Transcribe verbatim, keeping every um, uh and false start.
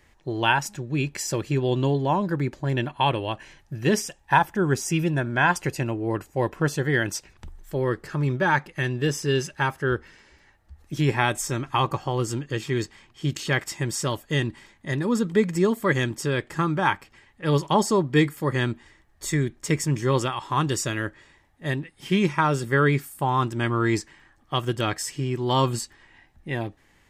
last week, so he will no longer be playing in Ottawa. This after receiving the Masterton Award for perseverance for coming back, and this is after he had some alcoholism issues. He checked himself in, and it was a big deal for him to come back. It was also big for him to take some drills at Honda Center, and he has very fond memories of the Ducks. He loves, you know,